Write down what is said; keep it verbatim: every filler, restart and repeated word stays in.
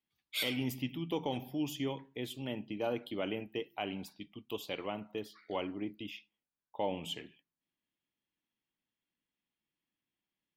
El Instituto Confucio es una entidad equivalente al Instituto Cervantes o al British Council.